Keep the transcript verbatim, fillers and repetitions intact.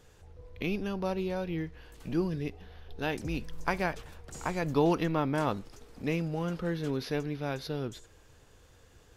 Ain't nobody out here doing it like me. I got I got gold in my mouth. Name one person with seventy-five subs.